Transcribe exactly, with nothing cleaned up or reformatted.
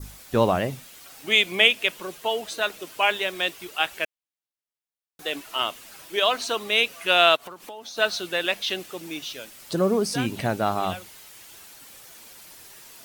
ပြောပါတယ် We make a proposal to Parliament to accept them up. We also make uh, proposals to the Election Commission. ကျွန်တော်တို့အစီရင်ခံစာဟာ